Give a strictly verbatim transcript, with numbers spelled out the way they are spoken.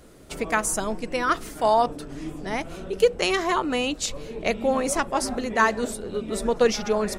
Que tenha uma foto, né? E que tenha realmente, é, com isso, a possibilidade dos, dos motoristas de ônibus